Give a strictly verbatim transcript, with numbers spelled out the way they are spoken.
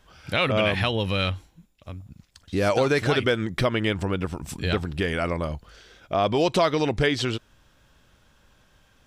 That would have been um, a hell of a, a yeah, or they flight. could have been coming in from a different yeah. different gate. I don't know. Uh, but we'll talk a little Pacers.